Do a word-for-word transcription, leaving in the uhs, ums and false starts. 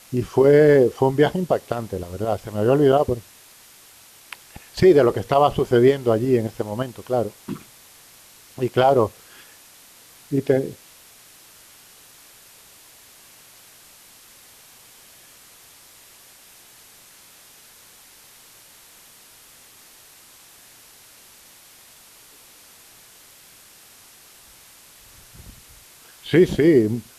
Y fue, fue un viaje impactante, la verdad. Se me había olvidado, pero sí, de lo que estaba sucediendo allí en ese momento, claro. Y claro, y te, sí, sí,